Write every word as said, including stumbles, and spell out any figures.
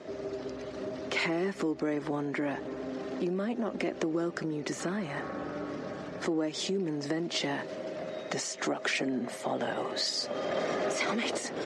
Careful, brave wanderer. You might not get the welcome you desire. For where humans venture, destruction follows. Damn it!